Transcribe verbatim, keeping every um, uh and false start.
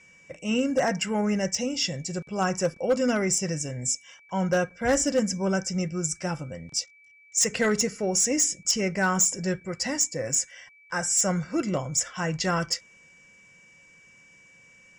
aimed at drawing attention to the plight of ordinary citizens under President Bola Tinubu's government. Security forces tear-gassed the protesters as some hoodlums hijacked